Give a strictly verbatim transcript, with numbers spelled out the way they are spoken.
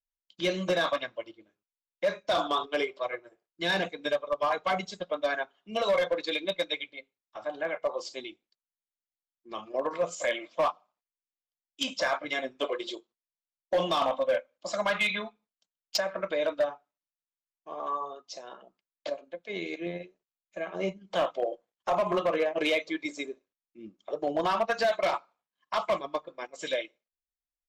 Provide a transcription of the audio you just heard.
എന്തിനാ ഞാൻ പഠിക്കുന്നത്? എത്ര മംഗളി പറയുന്നത്? ഞാനൊക്കെ എന്തിനാ പഠിച്ചിട്ട് ഇപ്പൊ എന്താ? നിങ്ങൾ കുറെ പഠിച്ചല്ലോ, നിങ്ങൾക്ക് എന്താ കിട്ടിയ? അതല്ല കേട്ടോ ക്വസ്റ്റ്യനി, നമ്മളുടെ സെൽഫാ. ഈ ചാപ്റ്റർ ഞാൻ എന്ത് പഠിച്ചു? ഒന്നാമത്തത് പുസ്തകം മാറ്റി വയ്ക്കൂ. ചാപ്റ്ററിന്റെ പേരെന്താ? ആ ചാപ്റ്ററിന്റെ പേര് എന്താപ്പോ? അപ്പൊ നമ്മള് പറയാ റിയാക്ടിവിറ്റീസ് ചെയ്ത്. ഉം അത് മൂന്നാമത്തെ ചാപ്റ്ററാ. അപ്പൊ നമുക്ക് മനസ്സിലായി